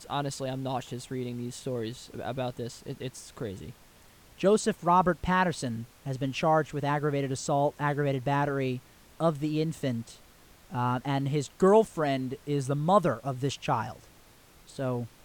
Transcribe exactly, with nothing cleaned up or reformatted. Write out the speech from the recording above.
honestly, I'm nauseous reading these stories about this. It, it's crazy. Joseph Robert Patterson has been charged with aggravated assault, aggravated battery of the infant, uh, and his girlfriend is the mother of this child. So